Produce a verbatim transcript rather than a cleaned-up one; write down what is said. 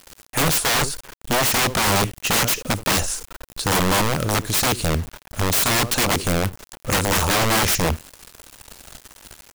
Henceforth you shall be judge of death to the men of the Kosekin, and the sword to the king over the whole nation.